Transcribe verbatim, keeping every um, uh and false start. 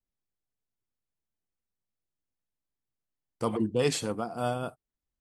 طب الباشا بقى،